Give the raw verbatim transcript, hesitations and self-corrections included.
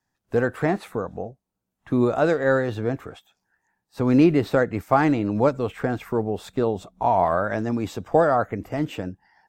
that are transferable to other areas of interest. So we need to start defining what those transferable skills are, and then we support our contention